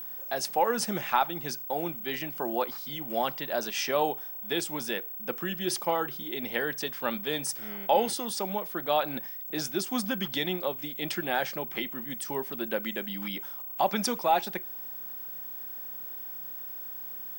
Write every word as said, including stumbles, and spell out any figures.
As far as him having his own vision for what he wanted as a show, this was it. The previous card he inherited from Vince, mm-hmm. also somewhat forgotten, is this was the beginning of the international pay-per-view tour for the W W E. Up until Clash at the